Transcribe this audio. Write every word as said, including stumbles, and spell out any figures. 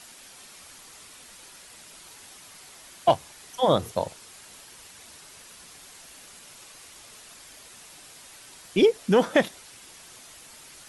あ、そうなんですか？えどうやって？